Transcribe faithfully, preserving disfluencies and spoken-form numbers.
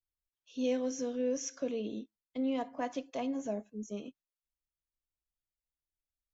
"Hierosaurus colei", a new aquatic dinosaur from the